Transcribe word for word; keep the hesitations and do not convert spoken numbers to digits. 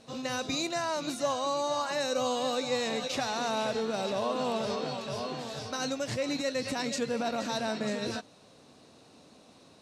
نبینم زائرای کربلا. معلومه خیلی دل تنگ شده برای حرمه.